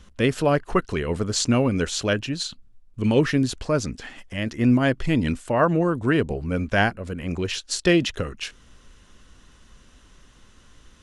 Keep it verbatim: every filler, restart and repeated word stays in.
They fly quickly over the snow in their sledges. The motion is pleasant and, in my opinion, far more agreeable than that of an English stagecoach.